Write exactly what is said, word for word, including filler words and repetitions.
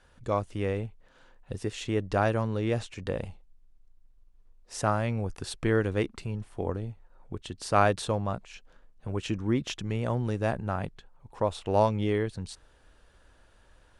Gauthier, as if she had died only yesterday. Sighing with the spirit of eighteen forty, which had sighed so much, and which had reached me only that night, across long years and